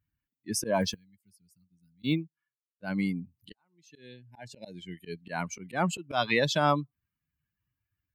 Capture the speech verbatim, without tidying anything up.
یه سری اشعه میفرسته به سمت زمین، زمین گرم میشه، هر چقدرش رو که گرم شد گرم شد، بقیه‌اش هم